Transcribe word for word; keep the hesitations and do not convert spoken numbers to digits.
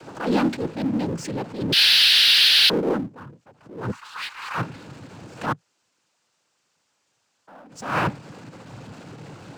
ก็ยังถือเป็นหนึ่งศิลปินร่วมการประกวดกับ